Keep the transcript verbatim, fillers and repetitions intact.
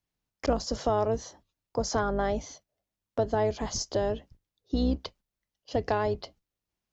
Dros y ffordd, gwasanaeth, byddai'r rhestr, hyd, llygaid.